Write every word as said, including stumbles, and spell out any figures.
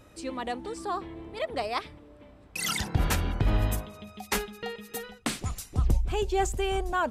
cium Madame Tussauds. Mirip nggak ya? Hey Justin, not